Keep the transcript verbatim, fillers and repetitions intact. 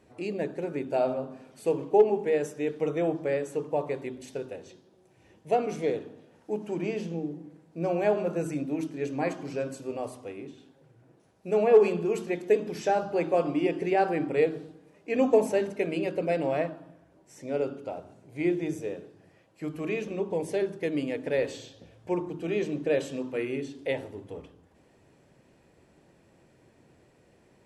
inacreditável sobre como o P S D perdeu o pé sobre qualquer tipo de estratégia. Vamos ver, o turismo não é uma das indústrias mais pujantes do nosso país? Não é a indústria que tem puxado pela economia, criado emprego? E no Conselho de Caminha também não é? Senhora deputada, vir dizer que o turismo no Conselho de Caminha cresce porque o turismo cresce no país é redutor.